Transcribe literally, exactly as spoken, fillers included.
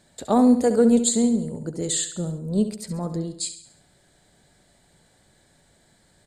On tego nie czynił, gdyż go nikt modlić